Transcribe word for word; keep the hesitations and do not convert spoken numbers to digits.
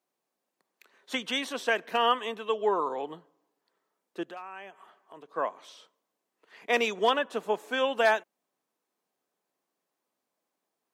See, Jesus had come into the world to die on the cross. And he wanted to fulfill that